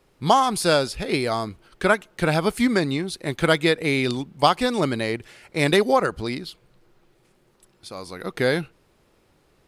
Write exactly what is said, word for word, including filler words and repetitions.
Mom says, hey, um, could I could I have a few menus, and could I get a vodka and lemonade and a water, please? So I was like, okay.